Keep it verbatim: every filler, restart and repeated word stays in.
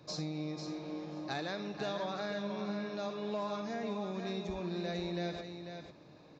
ألم تر أن الله يولج الليل في